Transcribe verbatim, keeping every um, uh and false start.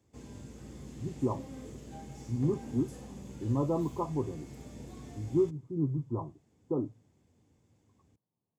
Duplan, dit Monsieur et Madame Carbonel, dit Joséphine Duplan, seule.